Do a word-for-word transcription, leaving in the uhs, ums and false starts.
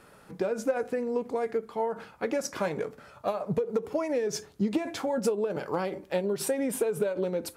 Does that thing look like a car? I guess kind of. Uh, but the point is, you get towards a limit, right? And Mercedes says that limit's